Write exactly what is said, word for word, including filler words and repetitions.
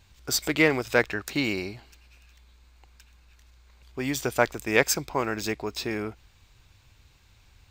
Let's begin with vector p. We'll use the fact that the x component is equal to